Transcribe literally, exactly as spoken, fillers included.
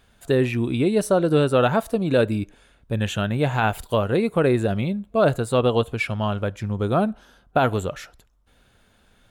ژوئیه سال دو هزار و هفت میلادی به نشانه هفت قاره کره زمین با احتساب قطب شمال و جنوبگان برگزار شد.